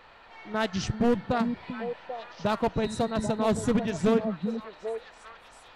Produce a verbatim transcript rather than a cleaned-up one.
na disputa da competição nacional sub dezoito.